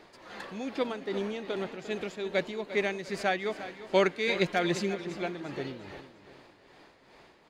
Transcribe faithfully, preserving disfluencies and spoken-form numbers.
Mucho mantenimiento en nuestros centros educativos que era necesario porque establecimos un plan de mantenimiento.